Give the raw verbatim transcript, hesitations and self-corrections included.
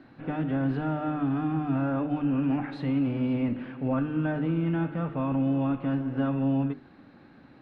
جزاء المحسنين والذين كفروا وكذبوا